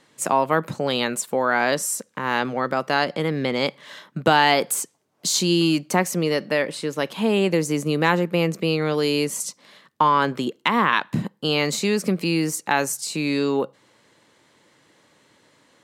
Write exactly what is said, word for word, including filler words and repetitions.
It's all of our plans for us. Uh, more about that in a minute. But she texted me that there, she was like, hey, there's these new Magic Bands being released on the app. And she was confused as to